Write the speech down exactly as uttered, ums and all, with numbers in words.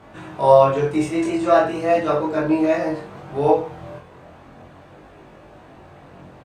और जो तीसरी चीज़ जो आती है जो आपको करनी है वो